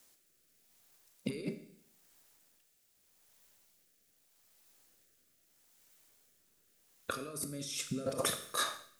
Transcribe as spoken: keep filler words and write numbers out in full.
ايه؟ خلاص ماشي، لا تقلق.